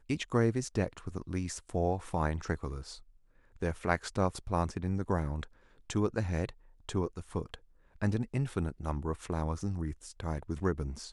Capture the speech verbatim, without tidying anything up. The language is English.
Each grave is decked with at least four fine tricolours. There are flagstaffs planted in the ground, two at the head, two at the foot, and an infinite number of flowers and wreaths tied with ribbons.